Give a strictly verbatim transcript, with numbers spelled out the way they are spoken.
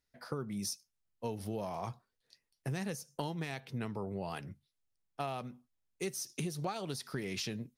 Kirby's Au revoir, and that is O M A C number one. Um, it's his wildest creation.